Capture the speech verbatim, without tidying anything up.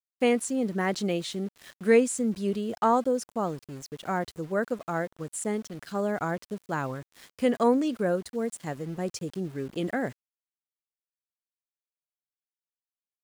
fancy and imagination, grace and beauty, all those qualities which are to the work of art what scent and color are to the flower, can only grow towards heaven by taking root in earth.